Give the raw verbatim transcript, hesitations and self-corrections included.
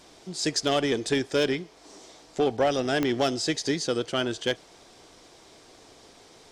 six ninety and two thirty. For Braylon Amy, one sixty, so the trainers check.